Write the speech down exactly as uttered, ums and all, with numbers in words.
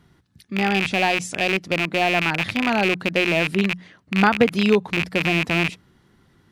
מהממשלה הישראלית בנוגע למהלכים הללו, כדי להבין מה בדיוק מתכוונת הממשלה.